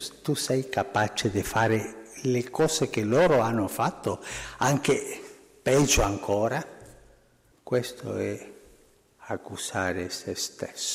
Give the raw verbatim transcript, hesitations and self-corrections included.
tu sei capace di fare le cose che loro hanno fatto, anche peggio ancora? Questo è accusare se stesso.